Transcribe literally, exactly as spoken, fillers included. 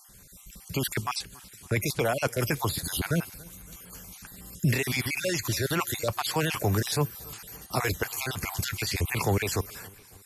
Entonces, ¿qué pasa? No hay que esperar a la Corte Constitucional. Revivir la discusión de lo que ya pasó en el Congreso. A ver, perdón, le pregunto al presidente del Congreso.